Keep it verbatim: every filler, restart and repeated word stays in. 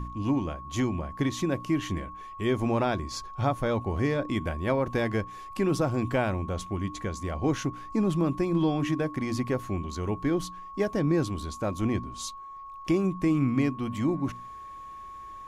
Lula, Dilma, Cristina Kirchner, Evo Morales, Rafael Correa e Daniel Ortega, que nos arrancaram das políticas de arroxo e nos mantêm longe da crise que afunda os europeus e até mesmo os Estados Unidos. Quem tem medo de Hugo